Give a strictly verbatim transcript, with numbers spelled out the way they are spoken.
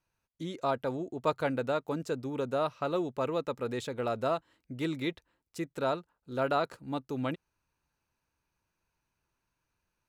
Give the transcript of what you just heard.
ಈ ಆಟವು ಉಪಖಂಡದ ಕೊಂಚ ದೂರದ ಹಲವು ಪರ್ವತ ಪ್ರದೇಶಗಳಾದ ಗಿಲ್ಗಿಟ್, ಚಿತ್ರಾಲ್, ಲಡಾಖ್ ಮತ್ತು ಮಣಿಪುರದಲ್ಲಿ ನಡೆಯುತ್ತದೆ.